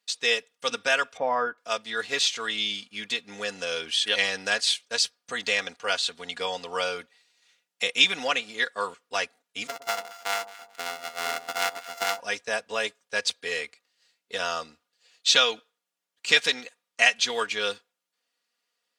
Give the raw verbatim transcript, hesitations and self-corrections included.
that for the better part of your history, you didn't win those. Yep. And that's, that's pretty damn impressive when you go on the road. Even one a year, or like even like that, Blake, that's big. Um, so Kiffin at Georgia,